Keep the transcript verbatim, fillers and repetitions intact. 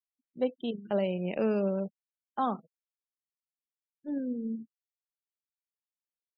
ได้กินอะไรอย่างเงี้ย เออ อ้อ อืม